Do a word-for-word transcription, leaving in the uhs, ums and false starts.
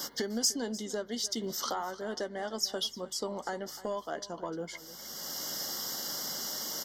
Wir müssen in dieser wichtigen Frage der Meeresverschmutzung eine Vorreiterrolle spielen.